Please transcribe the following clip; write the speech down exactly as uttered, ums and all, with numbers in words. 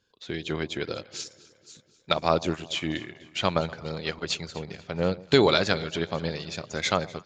所以就会觉得，哪怕就是去上班，可能也会轻松一点。反正对我来讲有这方面的影响，在上一份